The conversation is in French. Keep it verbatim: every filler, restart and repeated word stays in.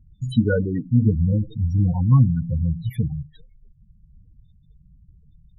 qui va aller également généralement à une intervalle différente.